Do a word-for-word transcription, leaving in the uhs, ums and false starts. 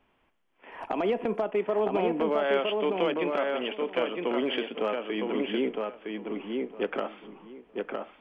А моя симпатия по-разному буває, що то один раз мені скаже, то в іншій ситуації, і другі, якраз, якраз.